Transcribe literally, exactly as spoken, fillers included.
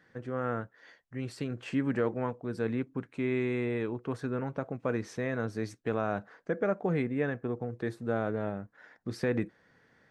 de uma, de um incentivo de alguma coisa ali, porque o torcedor não está comparecendo, às vezes pela, até pela correria, né, pelo contexto da, da, do C L T.